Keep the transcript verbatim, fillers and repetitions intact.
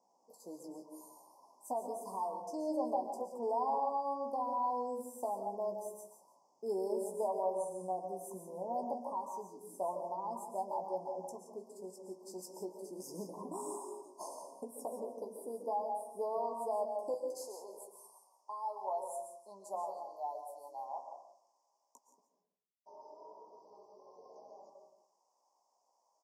Excuse me. So this height is, and I took long, guys. So next is, there was, you know, this mirror in the passage. It's so nice. Then again, I took pictures, pictures, pictures, you know. So you can see, guys, those are pictures I was enjoying, guys, you know.